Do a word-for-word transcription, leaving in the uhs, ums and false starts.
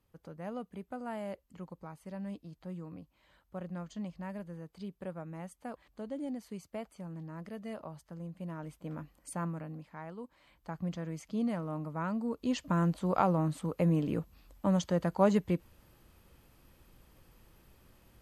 To delo pripala je drugopplasiranoj Ito Yumi. Pored novčanih nagrada za tri prva mesta, dodeljene su i specijalne nagrade ostalim finalistima: Samoran Mihajlu, takmičaru iz Kine Long Wangu i Špancu Alonsu Emiliju. Ono što je također pri